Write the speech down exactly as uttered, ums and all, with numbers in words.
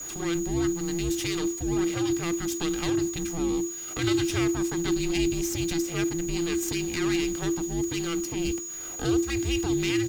were on board when the News Channel four helicopter spun out of control. Another chopper from W A B C just happened to be in that same area and caught the whole thing on tape. All three people managed